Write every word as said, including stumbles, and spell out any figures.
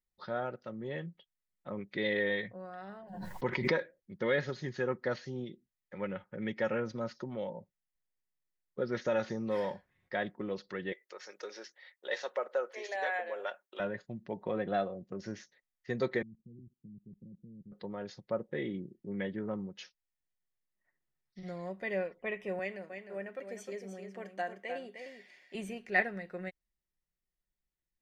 dibujar también, aunque, Wow. porque ca- te voy a ser sincero, casi, bueno, en mi carrera es más como, pues, de estar haciendo cálculos, proyectos, entonces, la- esa parte artística como Claro. la, la dejo un poco de lado, entonces, siento que tomar esa parte y, y me ayuda mucho. No, pero, pero qué bueno, qué bueno porque sí es muy importante y, y sí, claro, me comentas